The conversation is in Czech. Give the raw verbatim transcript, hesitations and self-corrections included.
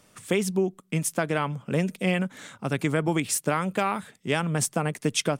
Facebook, Instagram, LinkedIn a taky webových stránkách jan mestanek tečka